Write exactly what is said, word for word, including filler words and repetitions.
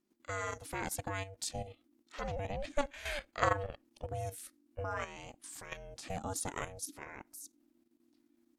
and the first are going to honeymoon um, with my friend who also owns ferrets.